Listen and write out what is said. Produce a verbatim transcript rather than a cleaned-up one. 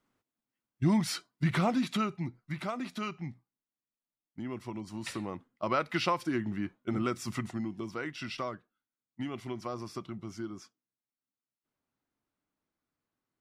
Jungs, wie kann ich töten? Wie kann ich töten? Niemand von uns wusste, Mann. Aber er hat geschafft irgendwie in den letzten fünf Minuten. Das war echt schön stark. Niemand von uns weiß, was da drin passiert ist.